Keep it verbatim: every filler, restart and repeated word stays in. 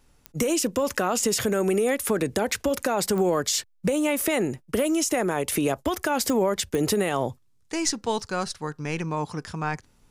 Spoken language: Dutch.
Deze podcast is genomineerd voor de Dutch Podcast Awards. Ben jij fan? Breng je stem uit via podcast awards punt n l. Deze podcast wordt mede mogelijk gemaakt